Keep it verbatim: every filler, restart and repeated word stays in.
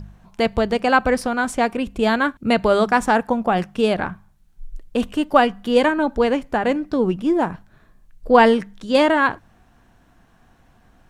después de que la persona sea cristiana, me puedo casar con cualquiera. Es que cualquiera no puede estar en tu vida. Cualquiera